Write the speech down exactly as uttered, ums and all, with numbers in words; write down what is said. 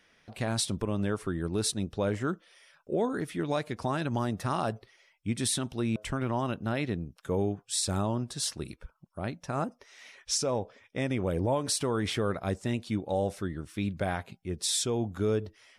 podcast and put on there for your listening pleasure. Or if you're like a client of mine, Todd, you just simply turn it on at night and go sound to sleep. Right, Todd? So anyway, long story short, I thank you all for your feedback. It's so good